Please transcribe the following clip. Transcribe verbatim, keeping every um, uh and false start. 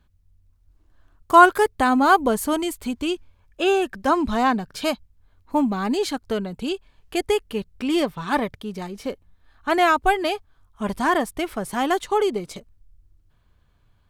કોલકાતામાં બસોની સ્થિતિ એકદમ ભયાનક છે! હું માની શકતો નથી કે તે કેટલીય વાર અટકી જાય છે અને આપણને અડધા રસ્તે ફસાયેલા છોડી દે છે.